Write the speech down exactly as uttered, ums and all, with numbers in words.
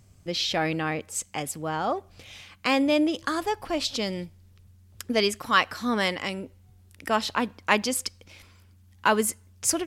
the show notes as well. And then the other question that is quite common, and gosh, I I just, I was sort of